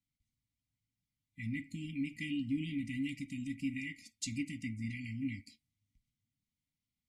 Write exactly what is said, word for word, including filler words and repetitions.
Eneko, Mikel, Julen eta Iñaki taldekideak txikitatik dira lagunak.